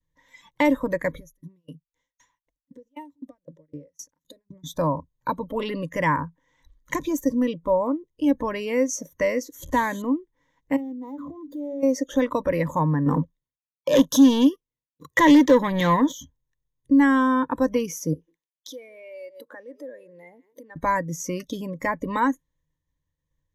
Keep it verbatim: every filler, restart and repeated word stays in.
έρχονται κάποια στιγμή. Οι παιδιά έχουν πάντα απορίες, αυτό είναι γνωστό, από πολύ μικρά. Κάποια στιγμή λοιπόν οι απορίες αυτές φτάνουν ε, να έχουν και σεξουαλικό περιεχόμενο. Εκεί καλείται ο γονιός να απαντήσει. Και το καλύτερο είναι την απάντηση και γενικά τη μάθηση